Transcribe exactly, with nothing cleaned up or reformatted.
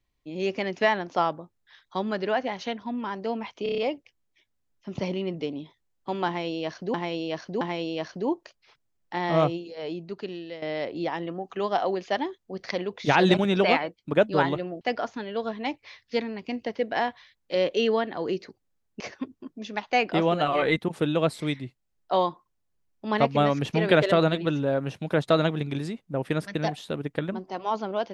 هي كانت فعلا صعبة. هم دلوقتي عشان هم عندهم احتياج فمسهلين الدنيا. هم هياخدوك هياخدوك هياخدوك آه، اه ي- يدوك ال- يعلموك لغة أول سنة وتخلوك شغال يعلموني لغة مساعد. بجد والله. يعلموك محتاج أصلا اللغة هناك غير إنك أنت تبقى آه، إيه وان أو إيه تو. مش محتاج إيه وان أصلا او يعني. إيه تو في اللغة السويدي؟ اه. هم طب هناك ما الناس مش كتيرة ممكن اشتغل بيتكلموا هناك إنجليزي. بال مش ممكن اشتغل هناك بالانجليزي لو في ناس ما كتير هناك أنت مش ما بتتكلم؟ أنت معظم الوقت